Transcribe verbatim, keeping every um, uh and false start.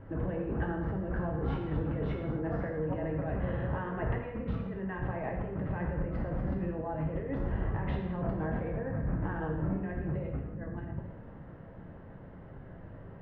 to play um, some of the calls that she usually gets, she wasn't necessarily getting, but um, I, I mean, I think she did enough. I, I think the fact that they substituted a lot of hitters actually helped in our favor. Um, you know, I think they, their lineup